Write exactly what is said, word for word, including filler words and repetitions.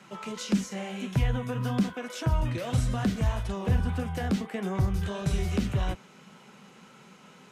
O che ci sei, ti chiedo perdono per ciò che ho sbagliato, per tutto il tempo che non t'ho dedicato.